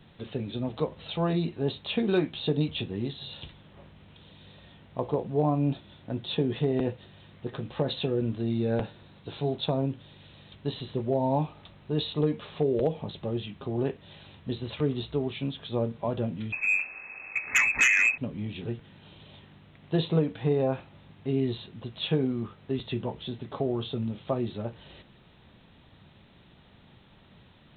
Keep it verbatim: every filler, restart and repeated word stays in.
the things, and I've got three, there's two loops in each of these. I've got one and two here, the compressor and the uh, the full tone. This is the wah. This loop four, I suppose you'd call it, is the three distortions, because I, I don't use, not usually. This loop here is the two, these two boxes, the chorus and the phaser.